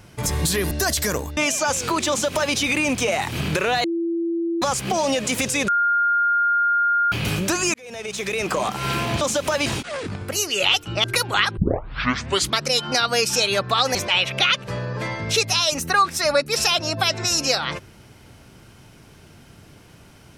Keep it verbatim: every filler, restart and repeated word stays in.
джим точка ру. Ты соскучился по вечеринке? Драйв восполнит дефицит. Двигай на вечеринку. Пове... Привет, это Кабаб. Посмотреть новую серию полной знаешь как? Читай инструкцию в описании под видео.